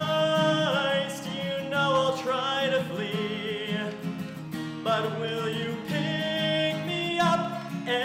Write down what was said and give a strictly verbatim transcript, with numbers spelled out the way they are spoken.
You know I'll try to flee, but will you pick